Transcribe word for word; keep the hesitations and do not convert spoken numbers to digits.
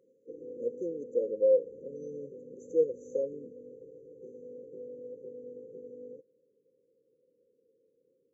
What can we talk about? Um, we still have some